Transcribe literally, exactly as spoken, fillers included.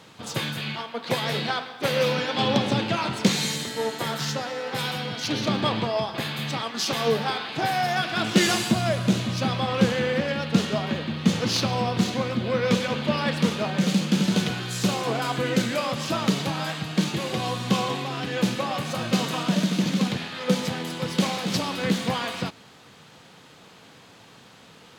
I'm quite happy with what I got. For my style, I should some more. I'm so happy, I can see them play. Somebody here tonight. A show of swim with your voice tonight. So happy you're so fine. You want more money, but I don't mind. You want to text was for atomic crimes.